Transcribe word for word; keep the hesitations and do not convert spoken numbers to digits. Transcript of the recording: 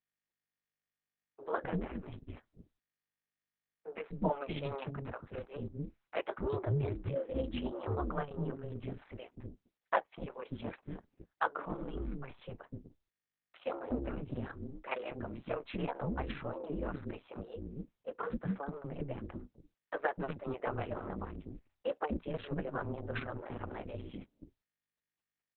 Благодарность. Без помощи некоторых людей эта книга без преувеличения могла и не выйти в свет. От всего сердца огромное им спасибо. Всем моим друзьям, коллегам, всем членам большой нью-йоркской семьи и просто славным ребятам за то, что не давали унывать и поддерживали во мне душевное равновесие.